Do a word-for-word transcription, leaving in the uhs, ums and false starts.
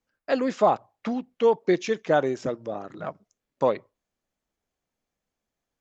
e lui fa tutto per cercare di salvarla. Poi